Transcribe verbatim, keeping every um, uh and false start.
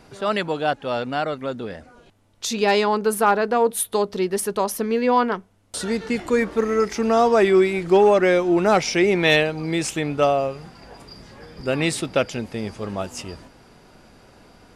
Se oni bogato, a narod gladuje. Čija je onda zarada od sto trideset osam miliona? Svi ti koji proračunavaju i govore u naše ime, mislim da, da nisu tačne te informacije.